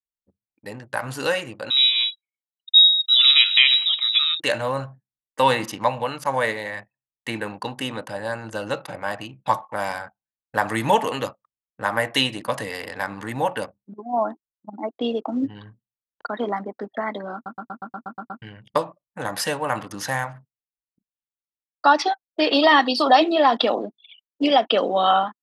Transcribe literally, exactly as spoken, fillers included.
Đến được tám rưỡi thì vẫn tiện hơn. Tôi thì chỉ mong muốn sau này tìm được một công ty mà thời gian giờ giấc thoải mái tí, hoặc là làm remote cũng được. Làm I T thì có thể làm remote được. Đúng rồi, làm I T thì cũng Ừm. có thể làm việc từ xa được. Ừm, ơ, làm sale có làm được từ xa không? Có chứ, thì ý là ví dụ đấy, như là, kiểu như là, kiểu, ờ